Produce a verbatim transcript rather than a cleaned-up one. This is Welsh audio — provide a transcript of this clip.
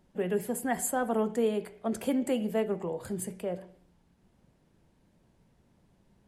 Rwy'n wythnos nesaf ar ôl deg, ond cyn deuddeg o'r gloch yn sicr.